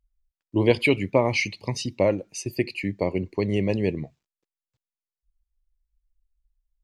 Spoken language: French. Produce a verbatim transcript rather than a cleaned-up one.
L'ouverture du parachute principal s'effectue par une poignée manuellement.